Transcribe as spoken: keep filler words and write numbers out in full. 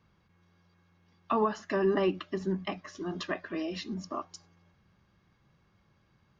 Owasco Lake is an excellent recreation spot.